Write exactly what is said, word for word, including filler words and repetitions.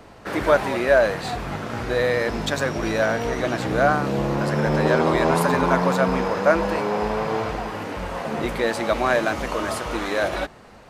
Tipo de actividades de mucha seguridad que hay en la ciudad. La Secretaría del Gobierno está haciendo una cosa muy importante y que sigamos adelante con esta actividad.